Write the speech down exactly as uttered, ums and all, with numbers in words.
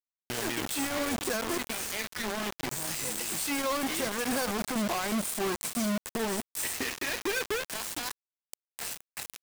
Geo and Kevin, Geo and Kevin have a combined fourteen points.